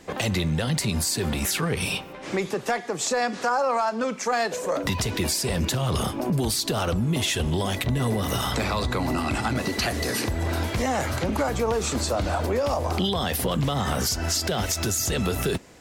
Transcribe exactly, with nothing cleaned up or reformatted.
And in nineteen seventy-three... Meet Detective Sam Tyler, our new transfer. Detective Sam Tyler will start a mission like no other. What the hell's going on? I'm a detective. Yeah, congratulations on that. We all are. Life on Mars starts December thirteenth.